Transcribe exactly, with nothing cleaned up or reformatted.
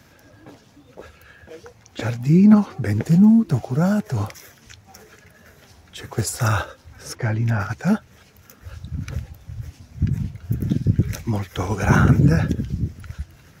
Giardino ben tenuto, curato. C'è questa scalinata molto grande.